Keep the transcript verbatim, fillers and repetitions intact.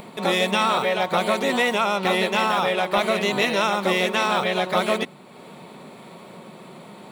mena, cago de mena, mena, cago de mena, mena, cago de